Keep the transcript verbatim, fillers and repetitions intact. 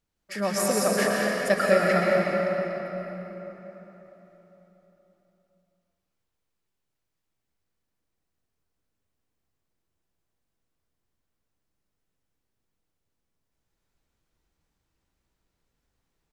至少四个小时在科研上面。